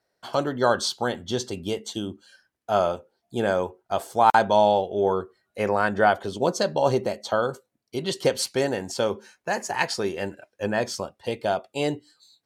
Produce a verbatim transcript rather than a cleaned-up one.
hundred-yard sprint just to get to, uh, you know, a fly ball or a line drive. Because once that ball hit that turf, it just kept spinning. So that's actually an, an excellent pickup. And